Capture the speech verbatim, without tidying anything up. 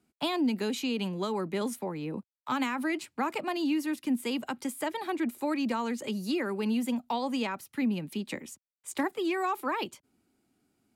and negotiating lower bills for you. On average, Rocket Money users can save up to seven hundred forty dollars a year when using all the app's premium features. Start the year off right.